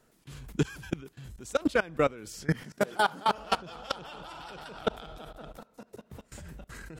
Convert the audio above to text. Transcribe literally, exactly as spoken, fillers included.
the, the, the Sunshine Brothers.